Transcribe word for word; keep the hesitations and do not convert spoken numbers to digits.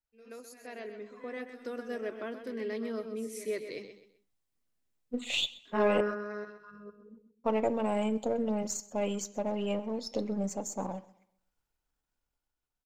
el Oscar al mejor actor de reparto en el año dos mil siete. A ver, Ah, pone cámara adentro, no es país para viejos, de lunes a sábado.